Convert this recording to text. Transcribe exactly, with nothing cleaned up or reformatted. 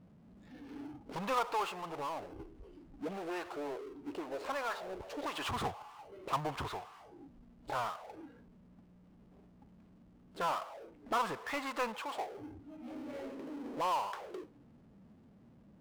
군대 갔다 오신 분들은 여기 왜 그 이렇게 뭐 산에 가시면 초소 있죠, 초소. 단범 초소. 자, 자, 따라보세요. 폐지된 초소. 와,